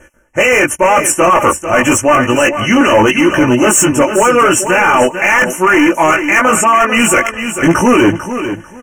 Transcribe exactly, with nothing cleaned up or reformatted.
Hey, it's Bob Stauffer. I just wanted to let you know that you can listen to Oilers Now ad-free on Amazon Music, included